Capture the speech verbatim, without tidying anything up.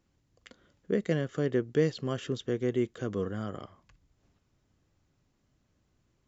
where can I find the best Mushroom Spaghetti Carbonara